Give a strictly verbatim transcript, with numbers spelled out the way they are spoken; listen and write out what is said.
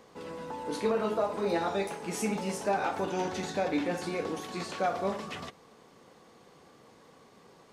उसके बाद दोस्तों आपको यहाँ पे किसी भी चीज़ का आपको जो चीज़ का डिटेल्स चाहिए उस चीज़ का आपको